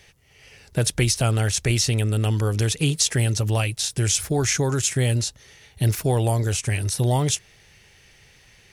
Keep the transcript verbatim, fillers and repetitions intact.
That's based on our spacing and the number of, there's eight strands of lights. There's four shorter strands and four longer strands. The long